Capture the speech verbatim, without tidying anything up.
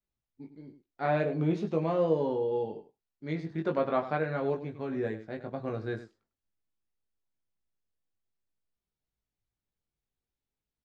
Mm, A ver, me hubiese tomado, me hubiese escrito para trabajar en una Working Holiday, ¿sabes? Capaz conoces.